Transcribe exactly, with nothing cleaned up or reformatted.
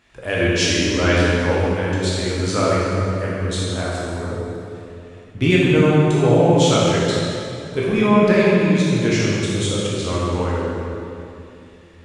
The editor-in-chief rises in all the majesty of the Tsarina, Empress of half the world. Be it known to all subjects that we ordain these conditions for such as our royal.